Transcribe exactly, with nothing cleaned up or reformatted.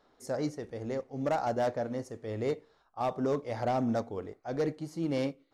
सही से पहले, उम्रा अदा करने से पहले आप लोग इहराम न खोलें। अगर किसी ने